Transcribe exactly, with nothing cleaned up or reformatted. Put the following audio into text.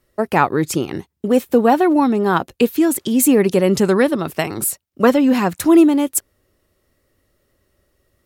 workout routine. With the weather warming up, it feels easier to get into the rhythm of things. Whether you have twenty minutes